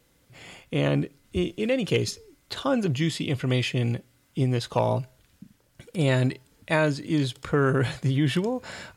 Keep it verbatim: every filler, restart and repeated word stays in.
And in any case, tons of juicy information in this call. And as is per the usual,